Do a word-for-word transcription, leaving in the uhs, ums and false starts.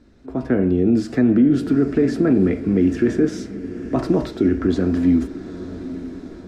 Quaternions can be used to replace many ma matrices, but not to represent view.